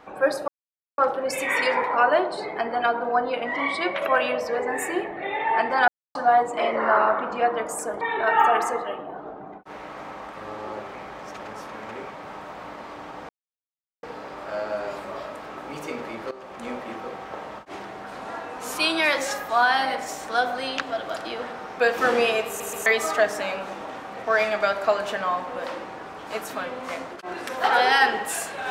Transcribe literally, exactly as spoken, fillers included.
First, I'll finish six years of college, and then I'll do one year internship, four years residency, and then I'll specialize in uh, pediatric surgery. Uh, sorry, surgery. Uh, meeting people, new people. Senior is fun, it's lovely. What about you? But for me, it's very stressing, worrying about college and all, but it's fun. Okay. Friends.